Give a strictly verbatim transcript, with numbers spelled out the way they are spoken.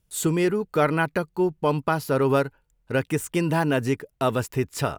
सुमेरु कर्नाटकको पम्पा सरोवर र किष्किन्धा नजिक अवस्थित छ।